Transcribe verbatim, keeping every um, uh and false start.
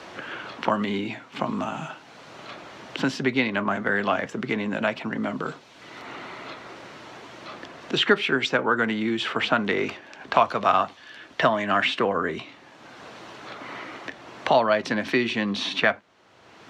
for me from uh, since the beginning of my very life, the beginning that I can remember. The scriptures that we're going to use for Sunday talk about telling our story. Paul writes in Ephesians chapter